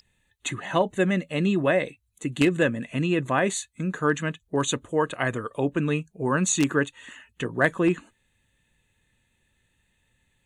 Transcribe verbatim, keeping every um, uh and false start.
to help them in any way, to give them in any advice, encouragement, or support, either openly or in secret, directly